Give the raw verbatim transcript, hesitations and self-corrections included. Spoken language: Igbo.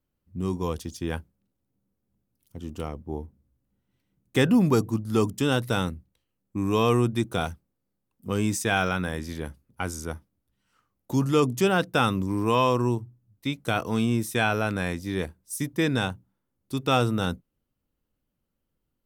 n'oge ọchịchị ya. Ajụjụ abụọ. Kedu mgbe Goodluck Jonathan rụrụ ọrụ dịka onyeisi ala Naịjirịa? Azịza. Goodluck Jonathan rụrụ ọrụ dịka onyeisi ala Naịjirịa site na two thousand